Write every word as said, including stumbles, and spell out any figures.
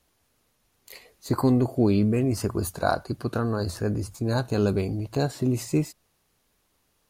Secondo cui i beni sequestrati potranno essere destinati alla vendita se gli stessi